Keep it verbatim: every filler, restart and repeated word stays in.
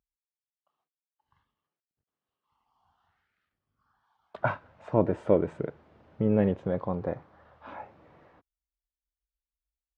あ、そうですそうです。みんなに詰め込んで。はい。